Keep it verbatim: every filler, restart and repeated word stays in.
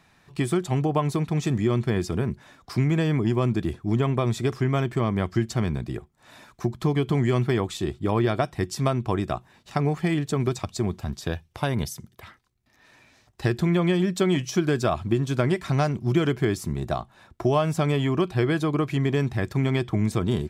기술정보방송통신위원회에서는 국민의힘 의원들이 운영 방식에 불만을 표하며 불참했는데요. 국토교통위원회 역시 여야가 대치만 벌이다 향후 회의 일정도 잡지 못한 채 파행했습니다. 대통령의 일정이 유출되자 민주당이 강한 우려를 표했습니다. 보안상의 이유로 대외적으로 비밀인 대통령의 동선이